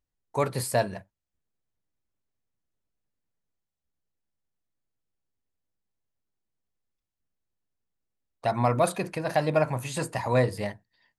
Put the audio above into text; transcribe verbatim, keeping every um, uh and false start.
كرة السلة. طب ما الباسكت كده خلي بالك مفيش استحواذ يعني.